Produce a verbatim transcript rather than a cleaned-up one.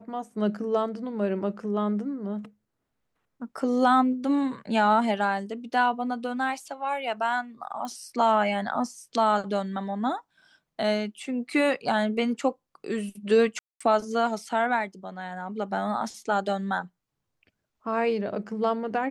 Yapmazsın. Akıllandın umarım. Akıllandın mı? Akıllandım ya herhalde. Bir daha bana dönerse var ya ben asla yani asla dönmem ona. Ee, çünkü yani beni çok üzdü, çok fazla hasar verdi bana yani abla. Ben ona asla dönmem. Hayır, akıllanma